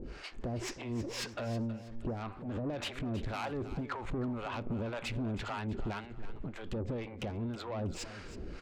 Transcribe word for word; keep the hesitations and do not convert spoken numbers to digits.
Das ist ähm, ja, ein relativ neutrales Mikrofon oder hat einen relativ neutralen Klang und wird deswegen gerne so als